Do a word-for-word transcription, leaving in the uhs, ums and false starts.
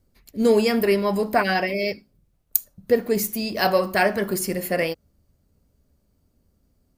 noi andremo a votare per questi, a votare per questi referendum.